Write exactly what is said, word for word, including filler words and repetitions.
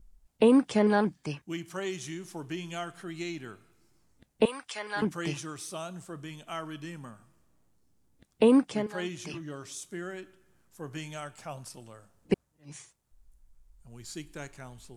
Einkennandi. We praise you for being our creator. Einkennandi. We praise your Son for being our Redeemer. Einkennandi. We praise you, your Spirit, for being our counselor. And we seek that counsel.